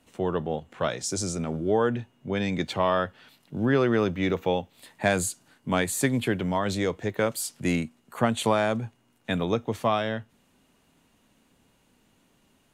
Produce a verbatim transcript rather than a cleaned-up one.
affordable price. This is an award-winning guitar, really, really beautiful. Has my signature DiMarzio pickups, the Crunch Lab and the Liquefier.